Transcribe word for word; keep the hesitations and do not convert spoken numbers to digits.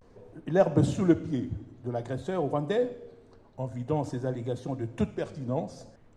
L'herbe sous le pied de l'agresseur rwandais, en vidant ces allégations de toute pertinence,